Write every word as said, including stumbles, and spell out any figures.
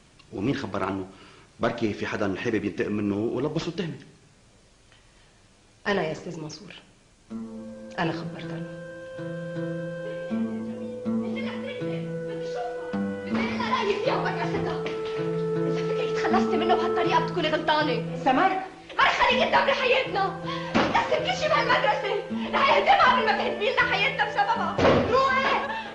ومين خبر عنه؟ بركي في حدا حابب ينتقم منه ولبسه التهمه. انا يا استاذ منصور انا خبرت عنه. اذا فكرك تخلصتي منه بهالطريقه بتكوني غلطانه. سمر ما رح خليك تدمري حياتنا، تكسر كل شيء بهالمدرسه، رح يهدمها قبل ما تهدمي لنا حياتنا بسببها. روحي